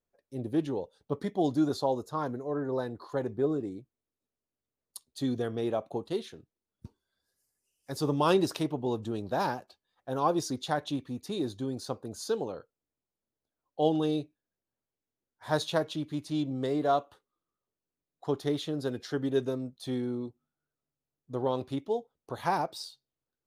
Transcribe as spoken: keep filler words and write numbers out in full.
individual. But people will do this all the time in order to lend credibility to their made-up quotation. And so the mind is capable of doing that. And obviously ChatGPT is doing something similar. Only has ChatGPT made up quotations and attributed them to the wrong people? Perhaps.